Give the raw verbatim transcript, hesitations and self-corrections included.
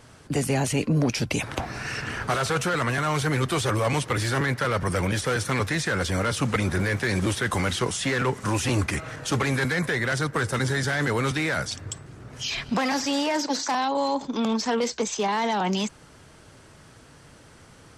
desde hace mucho tiempo. A las ocho de la mañana, once minutos, saludamos precisamente a la protagonista de esta noticia, la señora Superintendente de Industria y Comercio, Cielo Rusinque. Superintendente, gracias por estar en seis A M. Buenos días. Buenos días, Gustavo. Un saludo especial a Vanessa.